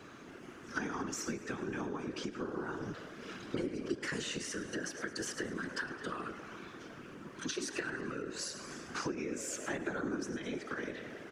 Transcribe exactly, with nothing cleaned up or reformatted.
I honestly don't know why you keep her around. Maybe because she's so desperate to stay my top dog. She's got her moves. Please, I bet her moves in the eighth grade.